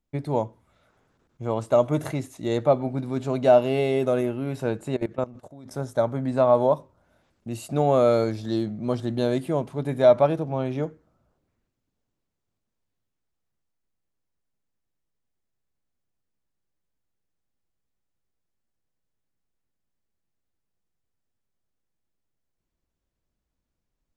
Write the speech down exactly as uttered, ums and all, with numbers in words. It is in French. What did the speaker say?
que toi. Genre, c'était un peu triste. Il n'y avait pas beaucoup de voitures garées dans les rues. Ça, tu sais, il y avait plein de trous et tout ça. C'était un peu bizarre à voir. Mais sinon, euh, je l'ai, moi, je l'ai bien vécu. Pourquoi tu étais à Paris, toi, pendant les J O?